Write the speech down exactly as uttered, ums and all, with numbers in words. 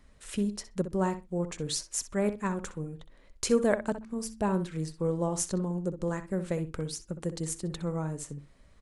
feet the black waters spread outward, till their utmost boundaries were lost among the blacker vapours of the distant horizon.